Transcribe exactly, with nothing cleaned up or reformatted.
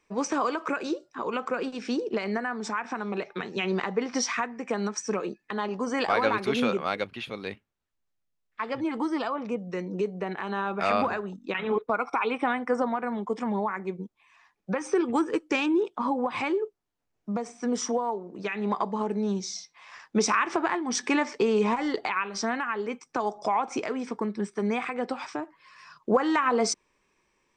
بص، هقول لك رايي هقول لك رايي فيه، لان انا مش عارفه، انا مل... يعني ما قابلتش حد كان نفس رايي. انا الجزء ما الاول عجبتوش عجبني ولا ما جدا. عجبكيش ولا ايه؟ عجبني الجزء الاول جدا جدا، انا بحبه اه. قوي يعني، واتفرجت عليه كمان كذا مره من كتر ما هو عاجبني. بس الجزء التاني هو حلو، بس مش واو يعني، ما ابهرنيش. مش عارفه بقى المشكله في ايه، هل علشان انا عليت توقعاتي قوي فكنت مستنيه حاجه تحفه، ولا علشان